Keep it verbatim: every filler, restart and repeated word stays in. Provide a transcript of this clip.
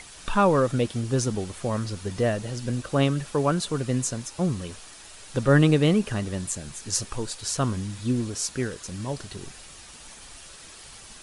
power of making visible the forms of the dead has been claimed for one sort of incense only. The burning of any kind of incense is supposed to summon viewless spirits in multitude.